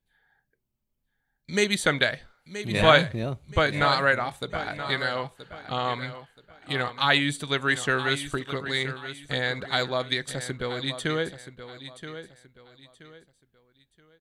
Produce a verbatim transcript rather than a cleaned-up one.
Maybe someday. Maybe, yeah, but yeah. but yeah. not right off the bat. You know, um, you know, I use delivery service frequently, and I love the accessibility to it.